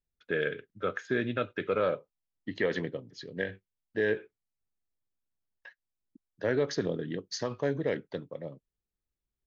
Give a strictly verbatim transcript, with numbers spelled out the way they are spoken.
て、学生になってから行き始めたんですよね。で、大学生の間にさんかいぐらい行ったのかな。